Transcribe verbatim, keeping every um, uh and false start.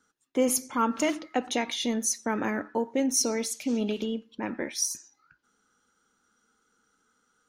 This prompted objections from our open source community members.